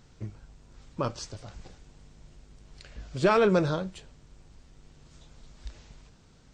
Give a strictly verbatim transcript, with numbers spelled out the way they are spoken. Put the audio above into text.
ما بتستفاد. رجعنا المنهج.